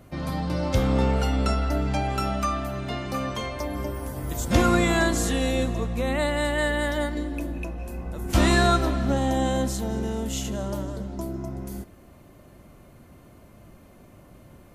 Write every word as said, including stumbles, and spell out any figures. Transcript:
It's New Year's Eve again. I feel the resolution.